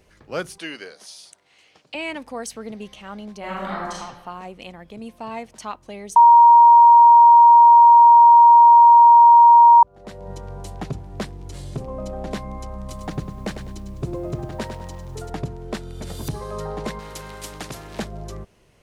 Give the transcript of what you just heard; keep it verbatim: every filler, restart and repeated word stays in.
Let's do this. And of course, we're going to be counting down our top five and our gimme five top players.